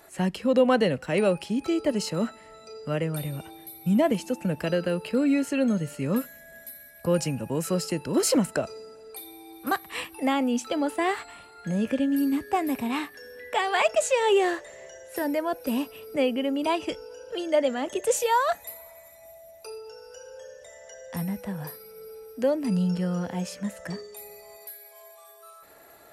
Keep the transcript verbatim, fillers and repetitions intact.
先ほどまでの会話を聞いていたでしょ。我々は皆で一つの体を共有するのですよ。個人が暴走してどうしますか。ま、何にしてもさ、ぬいぐるみになったんだから可愛くしようよ。そんでもってぬいぐるみライフみんなで満喫しよう。あなたはどんな人形を愛しますか？